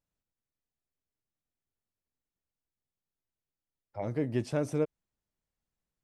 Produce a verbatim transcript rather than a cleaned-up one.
Kanka geçen sene